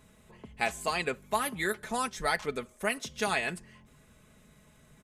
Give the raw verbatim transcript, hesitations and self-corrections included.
has signed a five-year contract with the French giant